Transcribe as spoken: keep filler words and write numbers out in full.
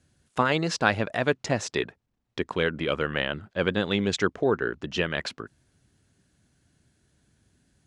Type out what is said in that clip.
"Finest I have ever tested," declared the other man, evidently Mister Porter, the gem expert.